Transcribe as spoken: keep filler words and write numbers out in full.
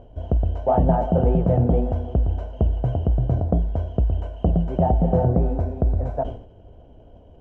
Why not believe in me? You got to believe in something.